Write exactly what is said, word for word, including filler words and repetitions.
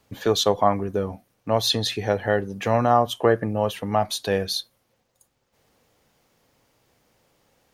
Didn't feel so hungry, though, not since he had heard the drawn-out scraping noise from upstairs.